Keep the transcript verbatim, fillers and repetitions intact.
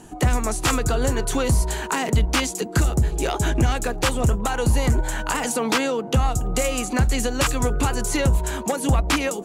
Down my stomach all in a twist. I had to dish the cup, yeah. Now I got those water bottles in. I had some real dark days. Now things are looking real positive. Ones who I peel